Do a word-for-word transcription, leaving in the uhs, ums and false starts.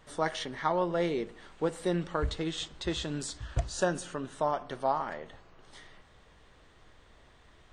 reflection, how allayed, what thin partitions sense from thought divide.